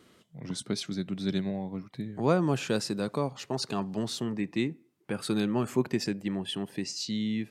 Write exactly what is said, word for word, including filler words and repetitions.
Je ne sais pas si vous avez d'autres éléments à rajouter. Ouais, moi je suis assez d'accord. Je pense qu'un bon son d'été, personnellement, il faut que tu aies cette dimension festive,